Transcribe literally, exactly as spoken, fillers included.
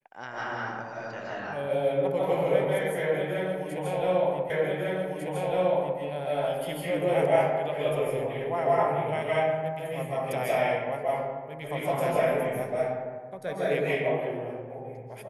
อ่าเข้าใจละเออแล้วเผื่อๆไม่ไม่เฟลในเรื่อง emotional เฟลในเรื่อง emotional เอ่อ อี คิว ด้วยด้วยว่าเป็นระเบิดส่วนหนึ่งหรือว่าว่าหรือว่าไม่มีความมั่นใจว่าไม่มีความเข้าใจตัวเองนะเข้าใจตัวเองหมดเลย